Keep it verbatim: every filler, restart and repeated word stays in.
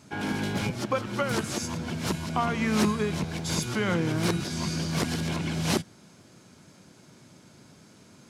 But first, are you experienced?